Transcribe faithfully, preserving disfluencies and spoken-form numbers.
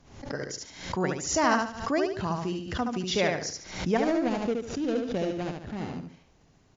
records. Great staff, great coffee, comfy chairs. Yellow Racket C H A dot com.